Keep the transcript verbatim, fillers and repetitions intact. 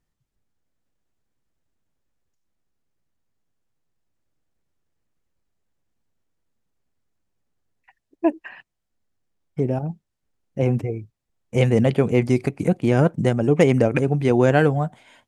Thì đó, em thì em thì nói chung em chưa có ký ức gì hết, nên mà lúc đó em đợt đó em cũng về quê đó luôn á.